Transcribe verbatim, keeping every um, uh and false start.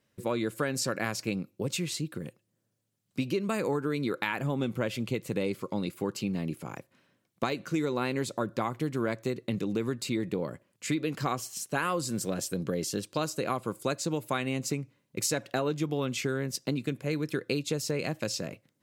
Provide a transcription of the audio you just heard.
If all your friends start asking, what's your secret? Begin by ordering your at-home impression kit today for only fourteen ninety-five. Byte Clear aligners are doctor-directed and delivered to your door. Treatment costs thousands less than braces, plus they offer flexible financing, accept eligible insurance, and you can pay with your H S A F S A.